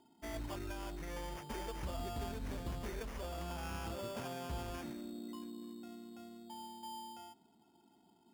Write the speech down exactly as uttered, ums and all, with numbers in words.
I'm not beautiful, beautiful.